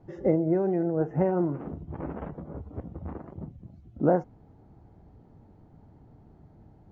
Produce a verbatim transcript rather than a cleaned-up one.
in union with Him. Let's